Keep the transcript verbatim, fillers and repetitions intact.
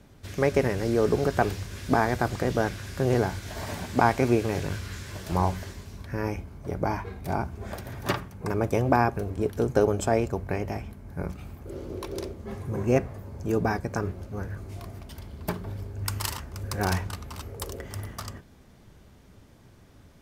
mấy cái này nó vô đúng cái tâm, ba cái tâm kế bên, có nghĩa là ba cái viên này nè, một, hai và ba đó, nằm ở chẵn ba. Mình tương tự mình xoay cái cục này đây đó. Mình ghép vô ba cái tâm mà. Rồi